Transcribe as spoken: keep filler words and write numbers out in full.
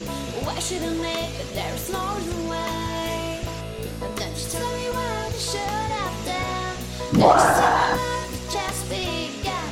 Why should I make it? There is more than way. And don't you tell me what I should have done. Don't you tell me